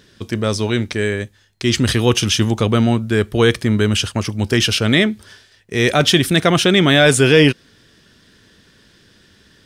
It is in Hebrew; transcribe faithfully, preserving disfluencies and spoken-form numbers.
אותי באזורים כאיש מחירות של שיווק הרבה מאוד פרויקטים במשך משהו כמו תשע שנים, עד שלפני כמה שנים היה איזה ריי